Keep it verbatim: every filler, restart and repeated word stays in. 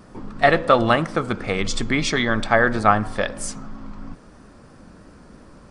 Edit the length of the page to be sure your entire design fits.